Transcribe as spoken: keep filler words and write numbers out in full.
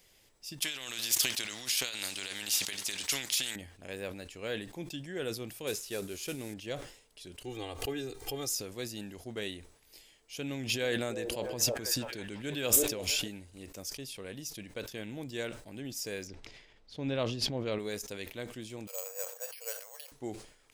Située dans le district de Wushan de la municipalité de Chongqing, la réserve naturelle est contiguë à la zone forestière de Shenlongjia qui se trouve dans la province voisine du Hubei. Shenlongjia est l'un des trois principaux sites de biodiversité en Chine. Il est inscrit sur la liste du patrimoine mondial en deux mille seize. Son élargissement vers l'ouest avec l'inclusion de la réserve naturelle de Wulipo